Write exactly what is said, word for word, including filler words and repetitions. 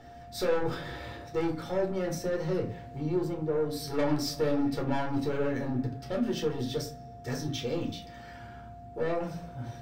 So they called me and said, hey, we're using those long stem thermometer and the temperature is just doesn't change. Well,